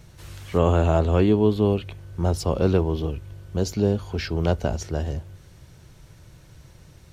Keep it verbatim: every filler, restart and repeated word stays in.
راه حل‌های بزرگ، مسائل بزرگ مثل خشونت اسلحه